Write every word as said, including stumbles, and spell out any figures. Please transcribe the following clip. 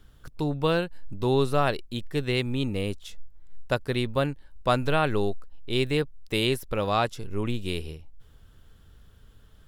अक्तूबर दो ज्हार इक दे म्हीने च तकरीबन पंदरां लोक एह्‌दे तेज प्रवाह् च रुढ़ी गे हे।